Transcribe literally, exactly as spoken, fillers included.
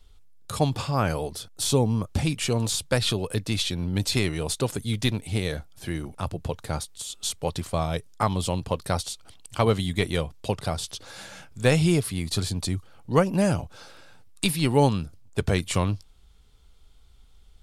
compiled some Patreon special edition material, stuff that you didn't hear through Apple Podcasts, Spotify, Amazon Podcasts, however you get your podcasts. They're here for you to listen to right now. If you're on the Patreon,